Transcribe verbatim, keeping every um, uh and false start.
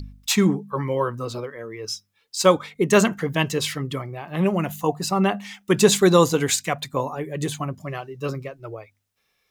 two or more of those other areas. So it doesn't prevent us from doing that. I don't want to focus on that, but just for those that are skeptical, I, I just want to point out it doesn't get in the way.